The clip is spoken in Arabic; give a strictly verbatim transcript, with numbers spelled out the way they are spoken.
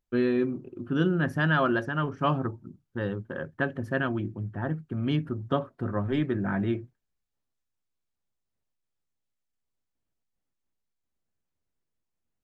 فضلنا سنة ولا سنة وشهر في في في تالتة ثانوي، وأنت عارف كمية الضغط الرهيب اللي عليك.